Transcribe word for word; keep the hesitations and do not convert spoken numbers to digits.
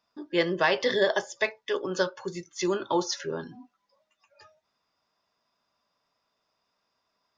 werden weitere Aspekte unserer Position ausführen.